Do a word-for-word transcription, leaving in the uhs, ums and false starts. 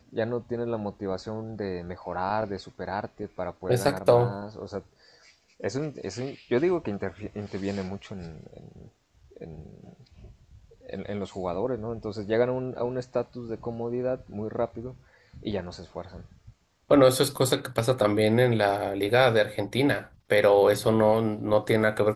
ya no tienes la motivación de mejorar, de superarte para poder ganar Exacto. más. O sea, es un, es un- yo digo que interfi- interviene mucho en, en- en- en- en los jugadores, ¿no? Entonces llegan a un a un estatus de comodidad muy rápido y ya no se esfuerzan. Bueno, eso es cosa que pasa también en la Liga de Argentina, pero eso no, no tiene nada que ver